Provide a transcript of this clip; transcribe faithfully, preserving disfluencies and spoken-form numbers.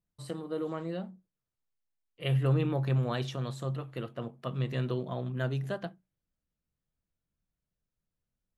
conocemos de la humanidad es lo mismo que hemos hecho nosotros, que lo estamos pa- metiendo a una Big Data.